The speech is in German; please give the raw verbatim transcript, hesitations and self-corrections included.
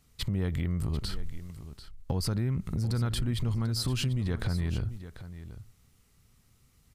mehr geben wird. Außerdem sind da natürlich noch meine Social-Media-Kanäle.